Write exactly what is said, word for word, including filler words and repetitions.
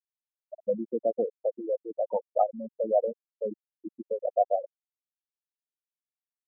Politikako estatutuetako barne sailaren sei bizitzetako